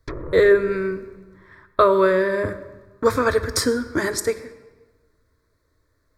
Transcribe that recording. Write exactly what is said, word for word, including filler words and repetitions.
Øhm, og øh, hvorfor var det på tide med hans digte?